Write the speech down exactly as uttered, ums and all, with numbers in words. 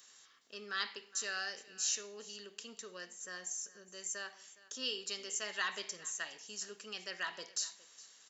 In my picture show, he looking towards us. There's a cage and there's a rabbit inside. He's looking at the rabbit.